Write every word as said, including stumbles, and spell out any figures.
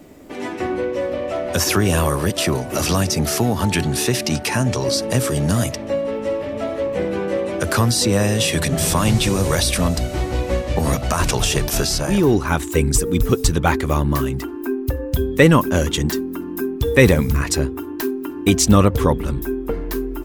A three-hour ritual of lighting four hundred fifty candles every night. A concierge who can find you a restaurant or a battleship for sale. We all have things that we put to the back of our mind. They're not urgent. They don't matter. It's not a problem.